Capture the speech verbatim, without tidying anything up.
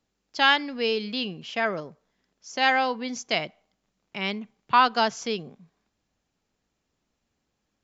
Chan Wei Ling Cheryl, Sarah Winstedt and Parga Singh